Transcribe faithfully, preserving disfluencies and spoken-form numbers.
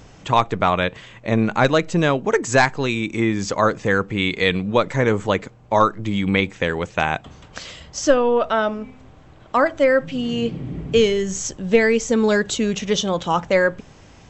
talked about it, and I'd like to know, what exactly is art therapy, and what kind of like art do you make there with that? So um, art therapy is very similar to traditional talk therapy.